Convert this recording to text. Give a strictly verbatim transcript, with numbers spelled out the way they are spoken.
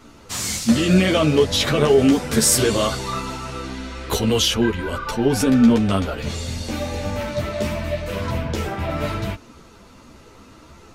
リンネガンの力をもってすればこの勝利は当然の流れ。